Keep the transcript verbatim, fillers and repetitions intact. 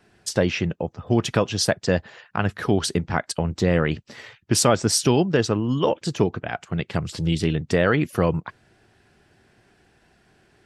devastation of the horticulture sector and, of course, impact on dairy. Besides the storm, there's a lot to talk about when it comes to New Zealand dairy, from